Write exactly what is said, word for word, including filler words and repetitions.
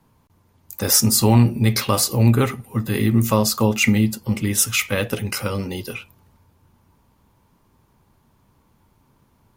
Dessen Sohn Niklas Unger wurde ebenfalls Goldschmied und ließ sich später in Köln nieder.